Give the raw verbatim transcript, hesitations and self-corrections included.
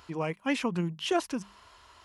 be like, I shall do just as